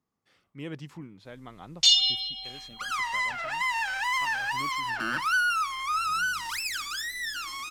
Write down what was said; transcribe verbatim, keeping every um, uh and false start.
mere værdifulde end særlig mange andre. Og det er fordi alle tænker, at det er hundrede tusind.